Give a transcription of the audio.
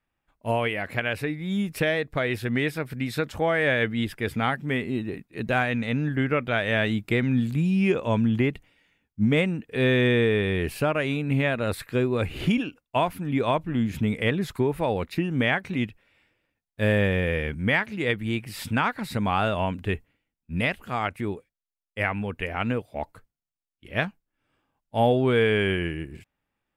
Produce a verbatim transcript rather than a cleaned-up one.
Og jeg kan altså lige tage et par sms'er, fordi så tror jeg, at vi skal snakke med... Der er en anden lytter, der er igennem lige om lidt. Men øh, så er der en her, der skriver, hild offentlig oplysning, alle skuffer over tid. Mærkeligt. Øh, mærkeligt, at vi ikke snakker så meget om det. Natradio er moderne rock. Ja. Og øh,